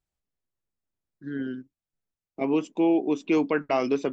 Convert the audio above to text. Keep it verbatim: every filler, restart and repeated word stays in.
हम्म। अब उसको उसके ऊपर डाल दो